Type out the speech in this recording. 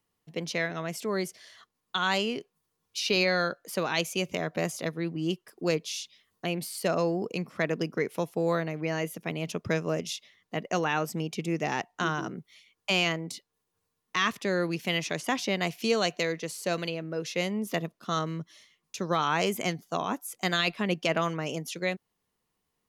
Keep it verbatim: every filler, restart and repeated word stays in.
been sharing on my stories, I share, so I see a therapist every week, which I am so incredibly grateful for. And I realize the financial privilege that allows me to do that. Mm-hmm. Um, and after we finish our session, I feel like there are just so many emotions that have come to rise and thoughts. And I kind of get on my Instagram